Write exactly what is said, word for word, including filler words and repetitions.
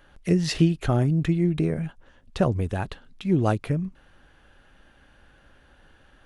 Is he kind to you, dear? Tell me that. Do you like him?"